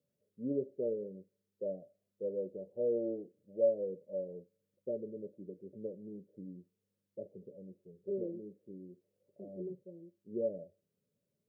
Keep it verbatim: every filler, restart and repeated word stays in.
you were saying that there is a whole world of femininity that does not need to back into anything. Does mm. not need to um, yeah.